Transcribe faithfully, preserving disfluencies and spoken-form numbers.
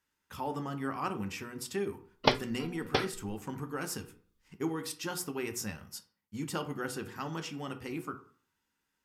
Call them on your auto insurance too, with the Name Your Price tool from Progressive. It works just the way it sounds. You tell Progressive how much you want to pay for